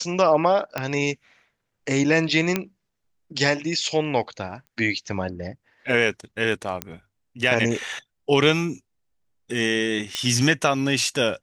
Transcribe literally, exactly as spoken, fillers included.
aslında ama hani eğlencenin geldiği son nokta büyük ihtimalle. Evet, evet abi. Yani Hani oranın e, hizmet anlayışı da